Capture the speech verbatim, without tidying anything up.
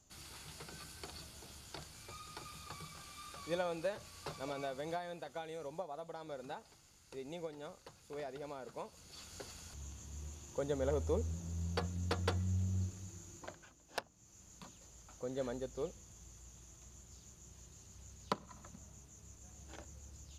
இதில் வந்து நம்ம அந்த வெங்காயம் தக்காளியும் ரொம்ப வதப்படாமல் இருந்தால் இது இன்னும் கொஞ்சம் சுவை அதிகமாக இருக்கும். கொஞ்சம் மிளகுத்தூள், கொஞ்சம் மஞ்சத்தூள்,